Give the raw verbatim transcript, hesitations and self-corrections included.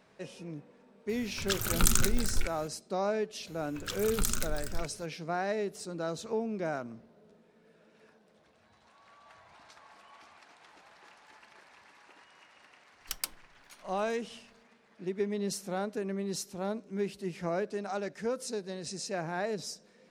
Bischöfe und Priester aus Deutschland, Österreich, aus der Schweiz und aus Ungarn. Euch, liebe Ministrantinnen und Ministranten, möchte ich heute in aller Kürze, denn es ist sehr heiß,